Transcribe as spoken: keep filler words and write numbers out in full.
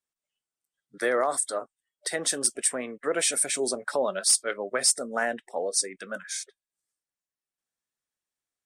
Thereafter, tensions between British officials and colonists over Western land policy diminished.